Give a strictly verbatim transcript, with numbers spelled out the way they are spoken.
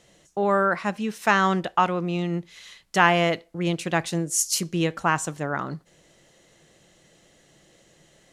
Or have you found autoimmune diet reintroductions to be a class of their own?